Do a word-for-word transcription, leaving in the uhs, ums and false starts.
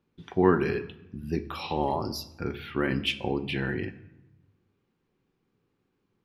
supported the cause of French Algeria.